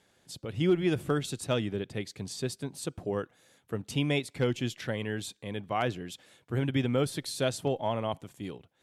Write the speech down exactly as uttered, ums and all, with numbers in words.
But he would be the first to tell you that it takes consistent support from teammates, coaches, trainers, and advisors for him to be the most successful on and off the field.